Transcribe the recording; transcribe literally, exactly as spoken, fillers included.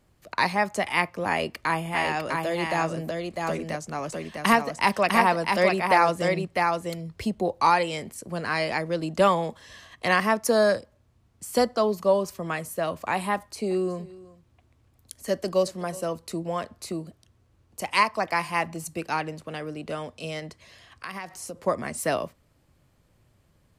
I have to act like I have a thirty thousand dollars, thirty thousand dollars, thirty thousand dollars. I have to act like I have a thirty thousand people audience when I, I really don't. And I have to set those goals for myself. I have to set the goals for myself to want to to act like I have this big audience when I really don't. And I have to support myself.